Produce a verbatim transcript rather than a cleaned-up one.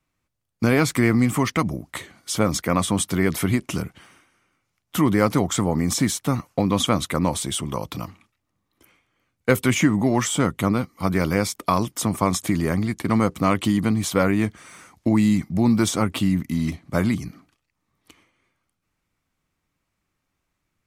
När jag skrev min första bok, Svenskarna som stred för Hitler, trodde jag att det också var min sista om de svenska nazisoldaterna. Efter tjugo års sökande hade jag läst allt som fanns tillgängligt i de öppna arkiven i Sverige och i Bundesarkiv i Berlin.